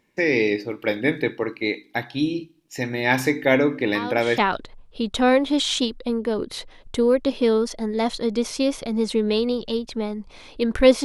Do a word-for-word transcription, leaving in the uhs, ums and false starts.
Eh, sorprendente porque aquí se me hace caro que la Loud entrada es... shout. He turned his sheep and goats toward the hills and left Odysseus and his remaining eight men imprisoned